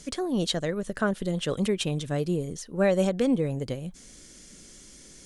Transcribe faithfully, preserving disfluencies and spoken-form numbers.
telling each other with a confidential interchange of ideas where they had been during the day.